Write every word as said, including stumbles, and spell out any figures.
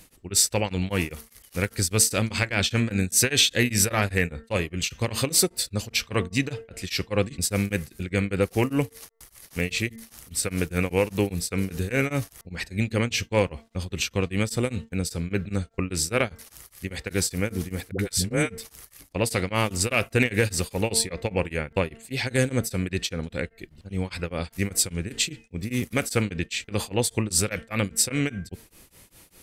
ولسه طبعا الميه نركز بس اهم حاجه عشان ما ننساش اي زرعه هنا. طيب الشكاره خلصت، ناخد شكاره جديده. هات لي الشكاره دي، نسمد الجنب ده كله ماشي، نسمد هنا برضه ونسمد هنا، ومحتاجين كمان شكاره. ناخد الشكاره دي مثلا، هنا سمدنا كل الزرع، دي محتاجه سماد ودي محتاجه سماد. خلاص يا جماعه الزرعه الثانيه جاهزه خلاص يعتبر يعني. طيب في حاجه هنا ما اتسمدتش انا متاكد، ثاني واحده بقى، دي ما اتسمدتش ودي ما اتسمدتش، كده خلاص كل الزرع بتاعنا متسمد.